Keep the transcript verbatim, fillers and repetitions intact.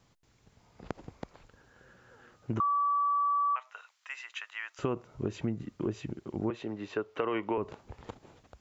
марта тысяча девятьсот восемьдесят второй год